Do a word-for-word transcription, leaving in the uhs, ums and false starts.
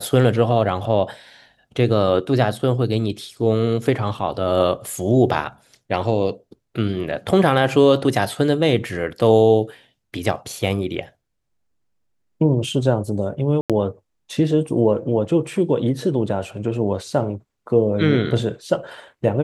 村了之后，然后这个度假村会给你提供非常好的服务吧。然后，嗯，通常来说，度假村的位置都比较偏一点。嗯，是这样子的，因为我其实我我就去过一次度假村，就是我上个月不嗯是上两个